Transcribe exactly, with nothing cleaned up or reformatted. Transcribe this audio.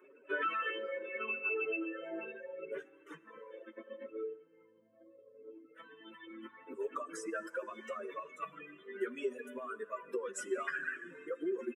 Kaksi jatkavat taivalta, ja miehet vaanivat toisiaan, ja huoli